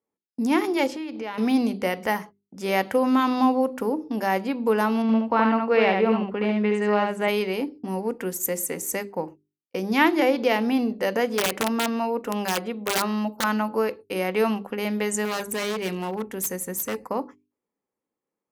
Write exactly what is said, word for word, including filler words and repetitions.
Nnyanja Idi Amin Dada gye yatuuma Mobutu ng'agibbula mu mukwano gwe yali omukulembeze wa Zaire Mobutu Sese Seko. Ennyanja Idi Amin Dada gye yatuuma Mobutu ng'agibbula mu mukwano gwe eyali omukulembeze wa Zaire Mobutu Sese Seko